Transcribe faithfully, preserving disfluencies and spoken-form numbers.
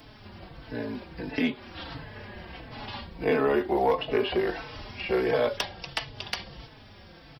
and, and heat. Anyway, we'll watch this here. Show you how.